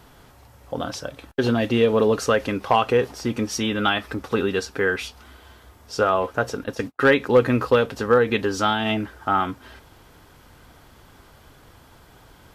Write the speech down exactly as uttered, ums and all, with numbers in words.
Hold on a sec. Here's an idea of what it looks like in pocket, so you can see the knife completely disappears. So that's an, it's a great looking clip. It's a very good design. Um,